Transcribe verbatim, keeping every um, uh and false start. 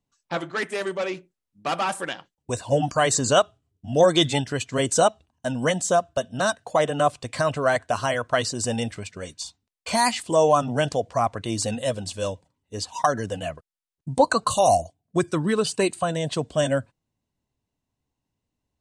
Have a great day, everybody. Bye-bye for now. With home prices up, mortgage interest rates up, and rents up, but not quite enough to counteract the higher prices and interest rates, cash flow on rental properties in Evansville is harder than ever. Book a call with the Real Estate Financial Planner